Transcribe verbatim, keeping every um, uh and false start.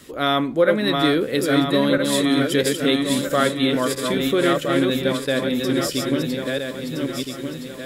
Um, what I'm going to do is I'm going to just take the five D Mark two footage, I'm going to dump that into the sequence.